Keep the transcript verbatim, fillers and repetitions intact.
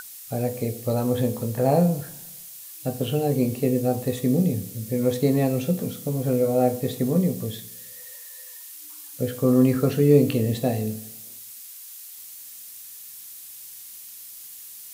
para que podamos encontrar la persona a quien quiere dar testimonio. Pero nos tiene a nosotros. ¿Cómo se le va a dar testimonio? Pues, pues con un hijo suyo en quien está Él.